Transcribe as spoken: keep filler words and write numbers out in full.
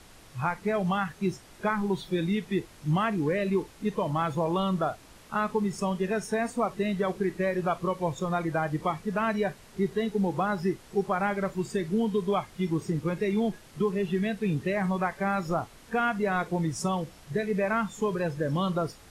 Raquel Marques, Carlos Felipe, Mário Hélio e Tomás Holanda. A comissão de recesso atende ao critério da proporcionalidade partidária e tem como base o parágrafo segundo do artigo cinquenta e um do Regimento Interno da Casa. Cabe à comissão deliberar sobre as demandas